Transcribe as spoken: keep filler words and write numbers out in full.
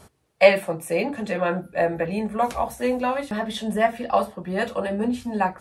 elf von zehn. Könnt ihr in meinem ähm, Berlin-Vlog auch sehen, glaube ich. Da habe ich schon sehr viel ausprobiert und in München lag